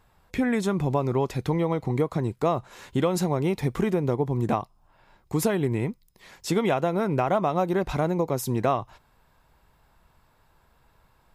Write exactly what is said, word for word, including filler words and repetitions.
포퓰리즘 법안으로 대통령을 공격하니까 이런 상황이 되풀이된다고 봅니다. 구사일이 님, 지금 야당은 나라 망하기를 바라는 것 같습니다.